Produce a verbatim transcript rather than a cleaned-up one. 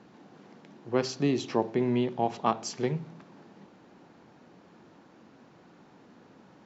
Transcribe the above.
Wesley IS dropping Me off Arts LINK